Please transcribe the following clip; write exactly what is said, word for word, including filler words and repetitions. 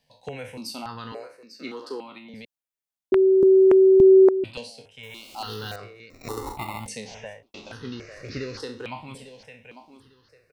come funzionavano i motori piuttosto che all'esperienza in sé. Quindi mi chiedevo sempre, ma come chiedevo sempre, ma come chiedevo sempre